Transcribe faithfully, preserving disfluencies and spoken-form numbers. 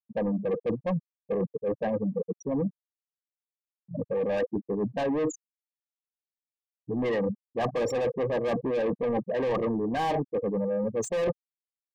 tan imperfecta, pero pues ahí están las imperfecciones. Vamos a borrar aquí estos detalles. Y miren, ya para hacer las cosas rápidas, ahí como que ahí le borré un lunar, cosa que no debemos hacer.